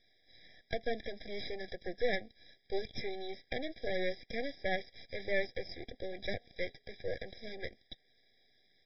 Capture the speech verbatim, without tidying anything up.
Upon completion of the program, both trainees and employers can assess if there is a suitable job fit before employment.